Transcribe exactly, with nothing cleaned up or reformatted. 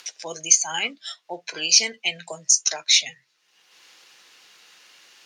for design, operation, and construction.